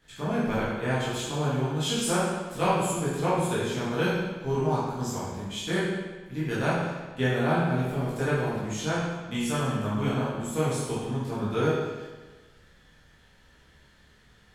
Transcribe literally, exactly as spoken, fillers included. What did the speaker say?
Açıklama yaparak eğer çatışmalar yoğunlaşırsa Trablus ve Trablus'ta yaşayanları koruma hakkımız var demişti. Libya'da General Halife Hafter'e bağlı güçler Nisan ayından bu yana uluslararası toplumun tanıdığı